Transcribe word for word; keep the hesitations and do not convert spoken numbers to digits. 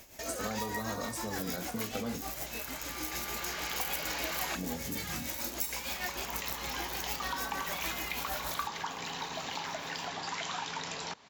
الصراحة ده ظهر أصلا من ألفين وتمانية من ألفين وتمانية.